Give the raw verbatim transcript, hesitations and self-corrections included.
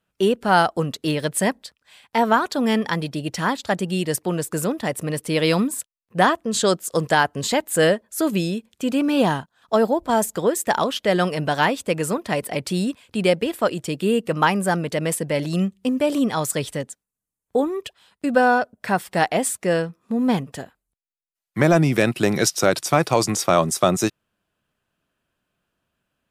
E P A und E-Rezept, Erwartungen an die Digitalstrategie des Bundesgesundheitsministeriums, Datenschutz und Datenschätze sowie die DEMEA, Europas größte Ausstellung im Bereich der Gesundheits-I T, die der B V I T G gemeinsam mit der Messe Berlin in Berlin ausrichtet. Und über kafkaeske Momente. Melanie Wendling ist seit zweitausendzweiundzwanzig